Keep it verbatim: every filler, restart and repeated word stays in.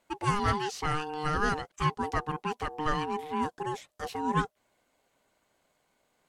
Pela lição, a pronta por pista, pela lição, cruz, a segura.